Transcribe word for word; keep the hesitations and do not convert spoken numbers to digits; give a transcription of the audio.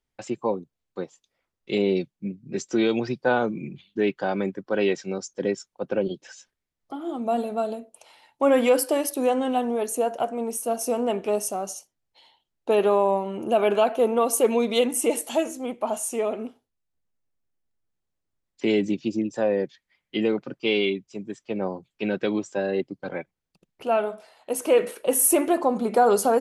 así joven, pues. Eh, estudio música mm, dedicadamente por ahí hace unos tres, cuatro añitos. Ah, vale, vale. Bueno, yo estoy estudiando en la Universidad Administración de Empresas, pero mm, la verdad que no sé muy bien si esta es mi pasión. Sí, es difícil saber. Y luego porque sientes que no, que no te gusta de tu carrera. Claro, es que pf, es siempre complicado, ¿sabes?